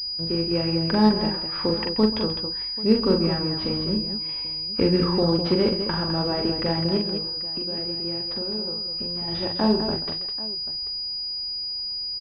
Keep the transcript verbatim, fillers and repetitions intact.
bya Uganda Fort Portal bigo bya Mugyeni ebihungire aha mabaare ga Nyeri, ibaare lya Tororo, enyanja Albert